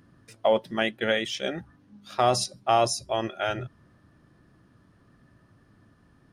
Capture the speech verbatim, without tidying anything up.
Outmigration has us on an